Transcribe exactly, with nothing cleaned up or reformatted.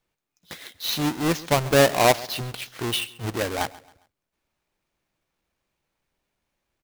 She is founder of Kingfish Media Lab.